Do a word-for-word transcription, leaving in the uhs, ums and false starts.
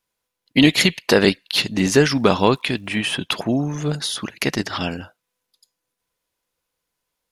Une crypte avec des ajouts baroques du se trouve sous la cathédrale.